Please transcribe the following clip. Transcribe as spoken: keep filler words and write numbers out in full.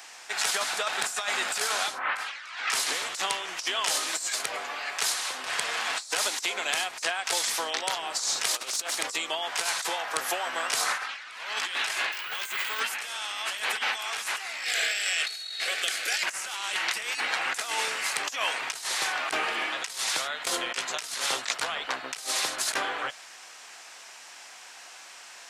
Jumped up and sighted too. Datone Jones, seventeen and a half tackles for a loss. The second team all Pac twelve performer. Hogan wants the first down. Anthony Barnes from the backside. Datone Jones. Starts a touchdown strike.